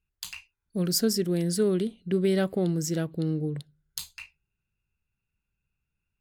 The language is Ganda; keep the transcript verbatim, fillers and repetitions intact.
Olusozi Rwenzori lubeerako omuzira kungulu.